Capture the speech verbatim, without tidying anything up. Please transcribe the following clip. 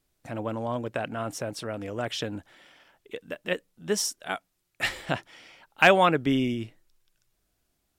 kind of went along with that nonsense around the election. This, uh, I want to be